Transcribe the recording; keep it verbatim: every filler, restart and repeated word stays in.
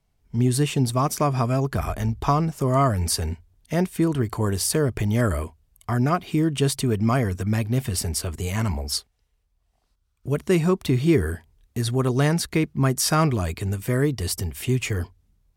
Musicians Václav Havelka and Pan Thorarensen and field recordist Sarah Pinheiro are not here just to admire the magnificence of the animals. What they hope to hear is what a landscape might sound like in the very distant future.